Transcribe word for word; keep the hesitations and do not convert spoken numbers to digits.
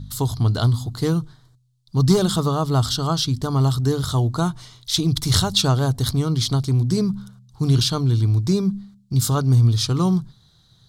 להפוך מדען חוקר, מודיע לחבריו להכשרה שאיתם הלך דרך ארוכה, שעם פתיחת שערי הטכניון לשנת לימודים, הוא נרשם ללימודים, נפרד מהם לשלום,